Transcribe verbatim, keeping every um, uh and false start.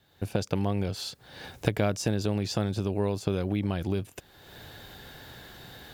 manifest among us, that God sent his only Son into the world so that we might live